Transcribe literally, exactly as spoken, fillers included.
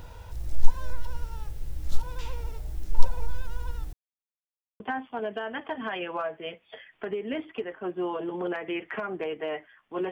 تاسو نه دا نه تنها یوازې په دې لیست کې د ښځو نومونه ډېر کم دی د